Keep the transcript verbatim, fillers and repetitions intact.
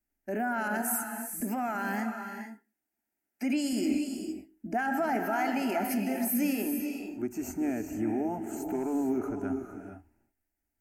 Раз, два, три. Давай, вали, афидерзейн. Вытесняет его в сторону выхода.